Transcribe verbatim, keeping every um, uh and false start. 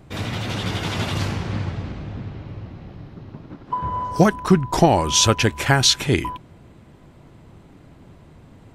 What could cause such a cascade?